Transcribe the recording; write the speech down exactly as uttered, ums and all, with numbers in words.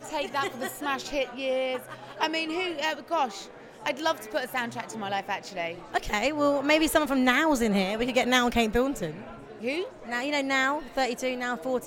Take that for the smash hit years. I mean, who, uh, gosh, I'd love to put a soundtrack to my life, actually. Okay, well, maybe someone from Now's in here. We could get Now and Kate Thornton. Who? Now, you know, Now, thirty-two, Now forty.